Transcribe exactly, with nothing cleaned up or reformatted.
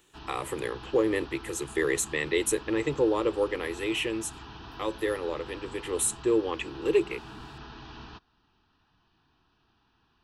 uh, from their employment because of various mandates. And I think a lot of organizations out there and a lot of individuals still want to litigate